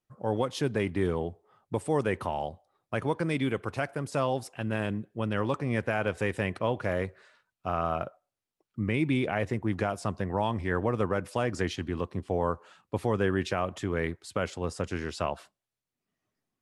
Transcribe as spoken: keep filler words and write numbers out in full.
or what should they do before they call? Like, what can they do to protect themselves? And then when they're looking at that, if they think, okay, uh, maybe I think we've got something wrong here, what are the red flags they should be looking for before they reach out to a specialist such as yourself?